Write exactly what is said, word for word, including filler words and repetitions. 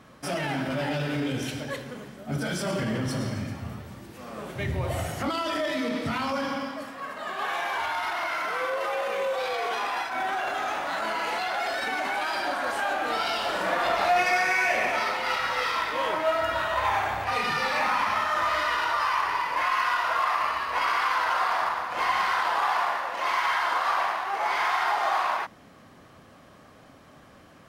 Sorry, but I gotta do this. It's okay, it's okay. The big boy. Come out here, you coward!